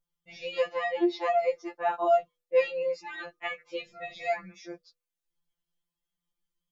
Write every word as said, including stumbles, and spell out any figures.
مشیترین شرایط فعال بین چند اکتیو مژر میشد.